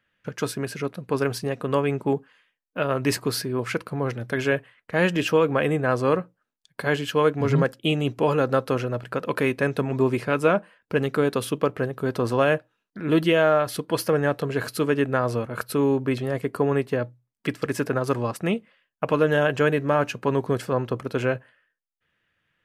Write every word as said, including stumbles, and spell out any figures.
čo si myslíš o tom, pozriem si nejakú novinku, diskusiu, všetko možné. Takže každý človek má iný názor, každý človek môže mm-hmm. mať iný pohľad na to, že napríklad, OK, tento mobil vychádza, pre niekoho je to super, pre niekoho je to zlé. Ľudia sú postavení na tom, že chcú vedieť názor a chcú byť v nejakej komunite a vytvoriť si ten názor vlastný. A podľa mňa Joinit má čo ponúknuť v tomto, pretože